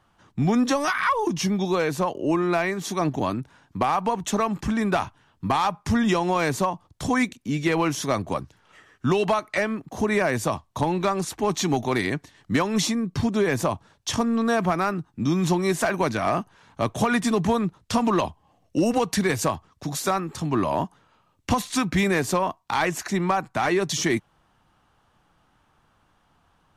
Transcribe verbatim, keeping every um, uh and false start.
문정아우 중국어에서 온라인 수강권, 마법처럼 풀린다 마풀 영어에서 토익 이 개월 수강권, 로박엠 코리아에서 건강 스포츠 목걸이, 명신 푸드에서 첫눈에 반한 눈송이 쌀과자, 퀄리티 높은 텀블러 오버틀에서 국산 텀블러, 퍼스트빈에서 아이스크림 맛 다이어트 쉐이크,